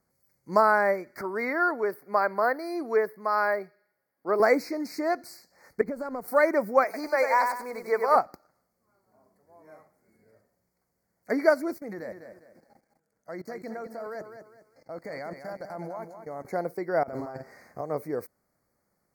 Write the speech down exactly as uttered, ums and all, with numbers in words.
my career, with my money, with my relationships, because I'm afraid of what He may ask me to give up. Are you guys with me today? Are you taking notes already? Okay, I'm trying to, I'm watching you. I'm trying to figure out. Am I? I don't know if you're.